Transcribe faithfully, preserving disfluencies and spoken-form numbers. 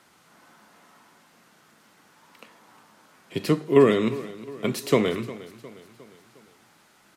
He took Urim and Thummim